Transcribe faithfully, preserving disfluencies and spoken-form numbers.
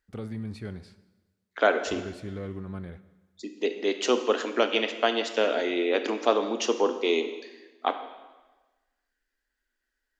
otras dimensiones. Claro, sí. Por decirlo de alguna manera. Sí, de, de hecho, por ejemplo, aquí en España está, eh, ha triunfado mucho porque... Ha...